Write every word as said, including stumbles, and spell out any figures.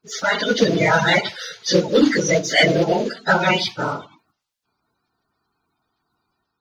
Zweidrittelmehrheit zur Grundgesetzänderung erreichbar.